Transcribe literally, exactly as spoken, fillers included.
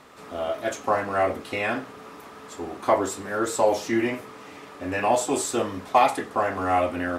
uh, etch primer out of a can. So we'll cover some aerosol shooting, and then also some plastic primer out of an aerosol